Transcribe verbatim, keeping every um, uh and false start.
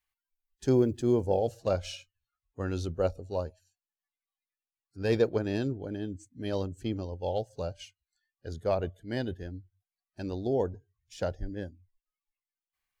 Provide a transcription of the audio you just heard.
Two and two of all flesh, wherein is the breath of life. And they that went in, went in male and female of all flesh, as God had commanded him, and the Lord shut him in.